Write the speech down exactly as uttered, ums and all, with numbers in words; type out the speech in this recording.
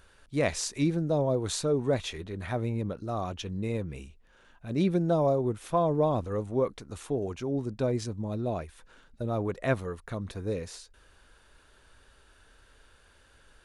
Yes, even though I was so wretched in having him at large and near me, and even though I would far rather have worked at the forge all the days of my life than I would ever have come to this,